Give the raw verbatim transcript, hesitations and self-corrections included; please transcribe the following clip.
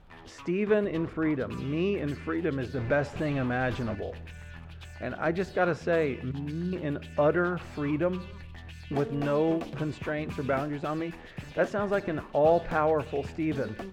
Steven in freedom, me in freedom is the best thing imaginable. And I just got to say, me in utter freedom with no constraints or boundaries on me, that sounds like an all-powerful Steven.